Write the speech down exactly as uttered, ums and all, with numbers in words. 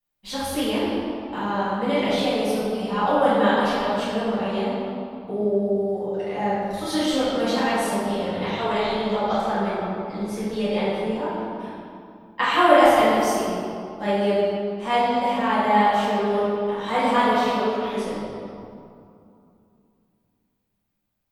شخصيًا آآ من الأشياء اللي أسويها أول ما أشعر بشعور معيّن و آآ بخصوص الشعور المشاعر السلبية لمّن أحاول أحللها وأطلع من السلبية اللي أنا فيها، أحاول أسأل نفسي طيب هل هذا شعور هل هذا الشعور حزن؟